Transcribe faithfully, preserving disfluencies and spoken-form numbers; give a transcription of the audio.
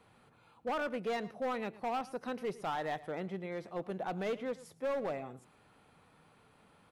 Water began pouring across the countryside after engineers opened a major spillway on